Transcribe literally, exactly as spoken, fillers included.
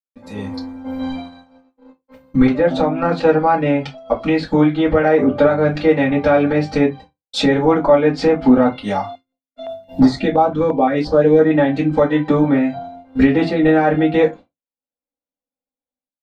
थे। मेजर सोमनाथ शर्मा ने अपनी स्कूल की पढ़ाई उत्तराखंड के नैनीताल में स्थित शेरवुड कॉलेज से पूरा किया, जिसके बाद वो बाईस फरवरी उन्नीस सौ बयालीस में ब्रिटिश इंडियन आर्मी के